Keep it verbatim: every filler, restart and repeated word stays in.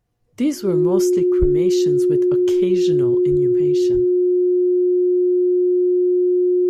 These were mostly cremations with occasional inhumation.